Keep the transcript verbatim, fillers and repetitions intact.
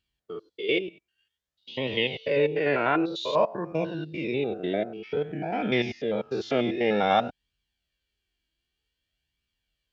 Ok. Tem gente que é internado só por conta de dinheiro, né? Não é mesmo, se uma pessoa internada